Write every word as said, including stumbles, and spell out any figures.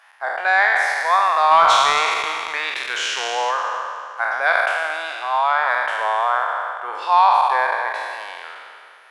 At length one large wave me to the shore, and left me high and dry, though half dead with fear.